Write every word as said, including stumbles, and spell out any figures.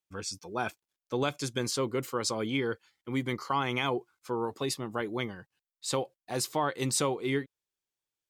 versus the left. The left has been so good for us all year, and we've been crying out for a replacement right winger. So as far and so you're